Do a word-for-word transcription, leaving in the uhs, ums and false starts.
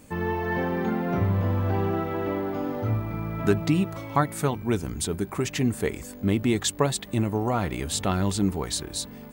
The deep, heartfelt rhythms of the Christian faith may be expressed in a variety of styles and voices.